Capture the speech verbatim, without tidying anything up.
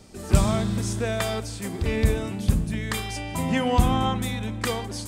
The darkness that you introduce, you want me to go